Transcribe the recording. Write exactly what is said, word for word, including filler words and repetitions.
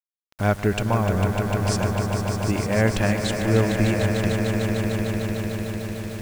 After tomorrow, the air tanks will be empty.